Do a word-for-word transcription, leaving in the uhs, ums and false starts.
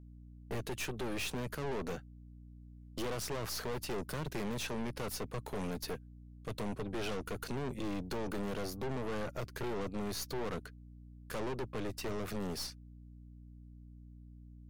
Это чудовищная колода. Ярослав схватил карты и начал метаться по комнате. Потом подбежал к окну и, долго не раздумывая, открыл одну из створок. Колода полетела вниз.